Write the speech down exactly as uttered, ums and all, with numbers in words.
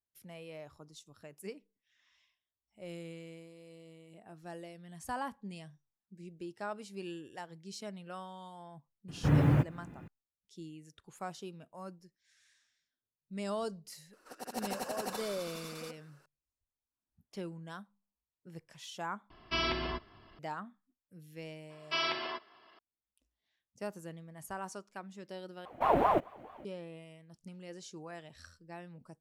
לפני חודש וחצי, אבל מנסה להתניע, בעיקר בשביל להרגיש שאני לא נשארת למטה, כי זו תקופה שהיא מאוד, מאוד, מאוד טעונה וקשה, ו... את יודעת, אז אני מנסה לעשות כמה שיותר דברים שנותנים לי איזשהו ערך, גם אם הוא קטן.